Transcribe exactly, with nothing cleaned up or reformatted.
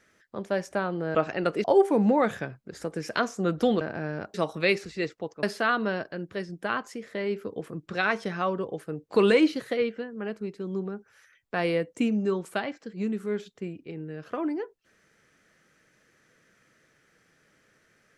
Want wij staan, uh, en dat is overmorgen, dus dat is aanstaande donderdag, uh, is al geweest als je deze podcast. Wij samen een presentatie geven of een praatje houden of een college geven, maar net hoe je het wil noemen, bij uh, Team nul vijftig University in uh, Groningen.